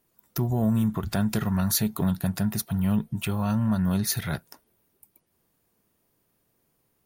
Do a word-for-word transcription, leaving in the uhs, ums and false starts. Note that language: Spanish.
Tuvo un importante romance con el cantante español Joan Manuel Serrat.